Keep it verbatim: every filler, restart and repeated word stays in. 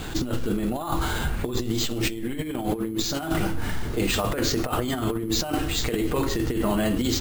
note de mémoire, aux éditions J'ai lu, en volume simple, et je rappelle, c'est pas rien un volume simple, puisqu'à l'époque c'était dans l'indice